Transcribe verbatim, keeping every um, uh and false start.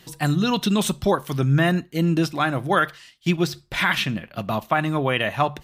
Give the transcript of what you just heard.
and little to no support for the men in this line of work, he was passionate about finding a way to help